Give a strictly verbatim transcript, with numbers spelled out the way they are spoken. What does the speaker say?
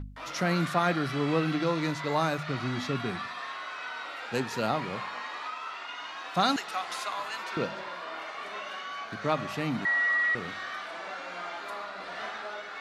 trained fighters were willing to go against Goliath because he was so big. David said, I'll go. Finally talked Saul into it. He probably shamed him.